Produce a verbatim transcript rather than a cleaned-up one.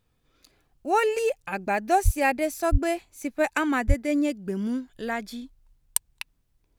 Woli agbadɔ sia ɖe sɔgbe si ƒe amadede nye gbemu la dzi.